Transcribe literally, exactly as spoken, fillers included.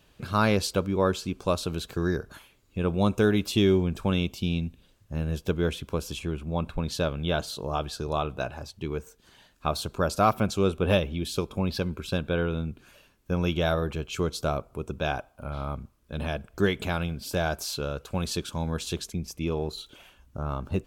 highest W R C plus of his career. He had a one thirty-two in twenty eighteen, and his W R C plus this year was one twenty-seven. Yes, well, obviously a lot of that has to do with how suppressed offense was, but hey, he was still twenty-seven percent better than, than league average at shortstop with the bat, um, and had great counting stats, uh, twenty-six homers, sixteen steals, um, hit